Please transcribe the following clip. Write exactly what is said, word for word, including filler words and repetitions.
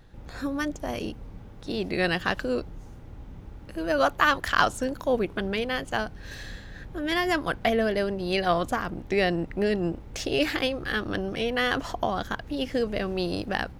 ถ้ามั่นใจกี่เดือนนะคะ คือ คือเบลก็ตามข่าวซึ่งโควิดมันไม่น่าจะ มันไม่น่าจะหมดไปเร็ว ๆ นี้ แล้ว สาม เดือนเงินที่ให้มามันไม่น่าพออะค่ะพี่ คือเบลมีแบบ